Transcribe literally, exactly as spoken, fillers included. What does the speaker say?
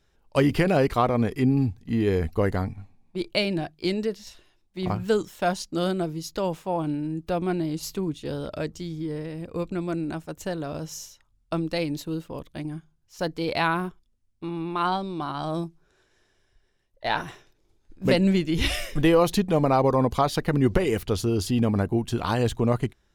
Og I kender ikke retterne, inden I øh, går i gang? Vi aner intet. Vi Nej. ved først noget, når vi står foran dommerne i studiet, og de øh, åbner munden og fortæller os om dagens udfordringer. Så det er meget, meget ja, vanvittigt. Men, men det er også tit, når man arbejder under pres, så kan man jo bagefter sidde og sige, når man har god tid, ej, jeg skulle nok ikke